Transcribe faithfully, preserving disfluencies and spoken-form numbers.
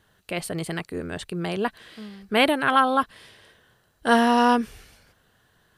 keissä, niin se näkyy myöskin meillä, mm. meidän alalla. Öö,